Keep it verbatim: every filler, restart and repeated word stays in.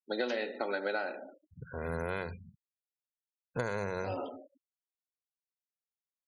มันก็เลยทำอะไรไม่ได้อ่าอ่า